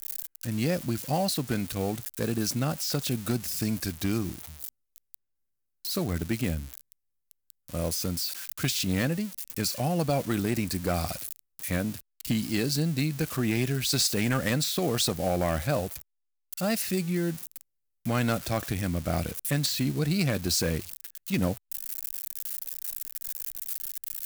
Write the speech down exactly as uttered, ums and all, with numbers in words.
And yet we've also been told that it is not such a good thing to do. So where to begin? Well, since Christianity is all about relating to God, and He is indeed the creator, sustainer, and source of all our help, I figured, why not talk to Him about it and see what He had to say? You know,